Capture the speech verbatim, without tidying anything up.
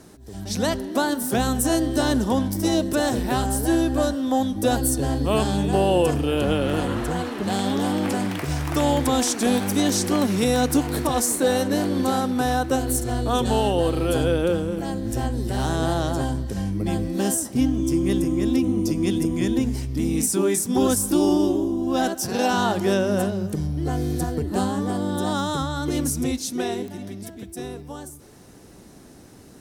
Schlägt beim Fernsehen dein Hund dir beherzt übern Mund, erzähl Amore. Thomas steht Würstel her, du kannst eh nimmer mehr, erzähl Amore. Ja, nimm es hin, Dingelingeling, Dingelingeling, dies so ist musst du ertragen. Nimm's mit, schmeck, bitte, bitte, was